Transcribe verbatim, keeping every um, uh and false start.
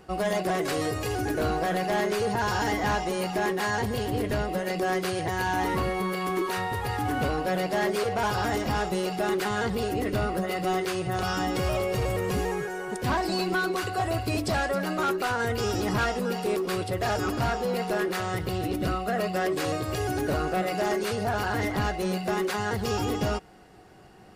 डोंगर गली डोंगर गली हाय आबे का नाही डोंगर गली हाय डोंगर गली बाय आबे का नाही डोंगर गली हाय थाली मां गुटका रोटी चारों मां पानी हारू के पूछ डालो आबे का नाही डोंगर गली डोंगर गली हाय आबे का नाही।